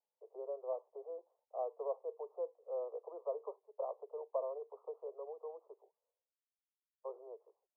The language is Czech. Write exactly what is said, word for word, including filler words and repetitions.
Takže jeden, dva, čtyři a to vlastně počet uh, jakoby velikosti práce, kterou paralelně pošleš jednomu tomu čipu. Množně tisíc.